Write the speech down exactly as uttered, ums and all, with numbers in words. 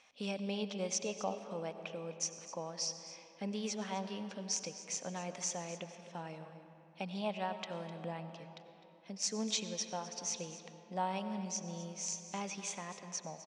He had made Liz take off her wet clothes, of course, and these were hanging from sticks on either side of the fire, and he had wrapped her in a blanket, and soon she was fast asleep, lying on his knees as he sat and smoked.